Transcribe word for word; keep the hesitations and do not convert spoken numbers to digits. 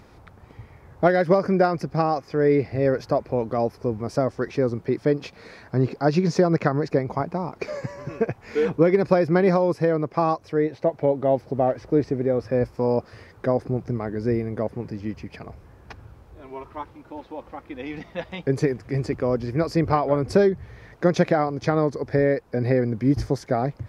Right guys, welcome down to part three here at Stockport Golf Club. Myself, Rick Shields and Pete Finch, and you, as you can see on the camera, it's getting quite dark. We're going to play as many holes here on the part three at Stockport Golf Club, our exclusive videos here for Golf Monthly magazine and Golf Monthly's YouTube channel. And what a cracking course, what a cracking evening, eh? Isn't it, isn't it gorgeous? If you've not seen part one and two, go and check it out on the channels up here and here in the beautiful sky.